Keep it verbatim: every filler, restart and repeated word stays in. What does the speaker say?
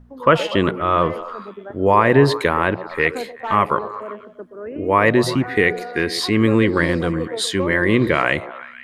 Question of why does God pick Abram? Why does he pick this seemingly random Sumerian guy